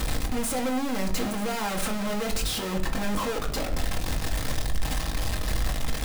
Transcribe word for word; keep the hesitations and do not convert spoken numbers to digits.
Miss Evelina took the vial from her reticule and uncorked it.